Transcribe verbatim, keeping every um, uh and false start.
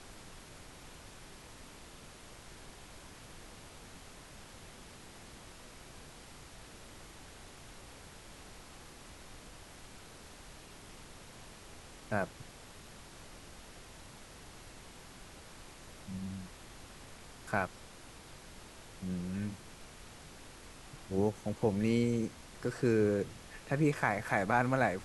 ครับอืมครับอืมโหของผมนี่ก็คือถ้าพี่ขายขายบ้านเมื่อไหร่